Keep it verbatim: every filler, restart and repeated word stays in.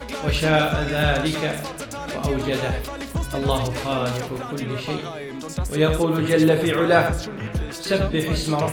وشاء ذلك وأوجده. الله خالق كل شيء. ويقول جل في علاه: سبح اسم ربك